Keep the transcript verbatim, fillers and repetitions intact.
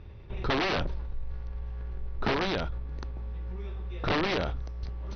Korea. Korea. Korea.